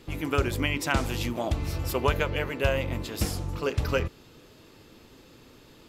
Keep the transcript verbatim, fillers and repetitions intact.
You can vote as many times as you want. So wake up every day and just click, click.